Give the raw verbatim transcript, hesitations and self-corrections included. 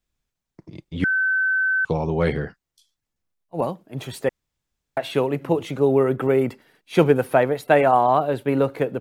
You go all the way here. Oh, well, interesting. Shortly, Portugal were agreed should be the favourites. They are, as we look at the